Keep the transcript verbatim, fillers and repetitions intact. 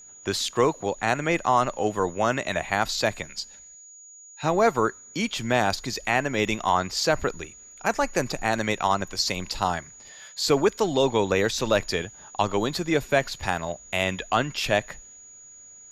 The stroke will animate on over one and a half seconds. However, each mask is animating on separately. I'd like them to animate on at the same time. So with the logo layer selected, I'll go into the effects panel and uncheck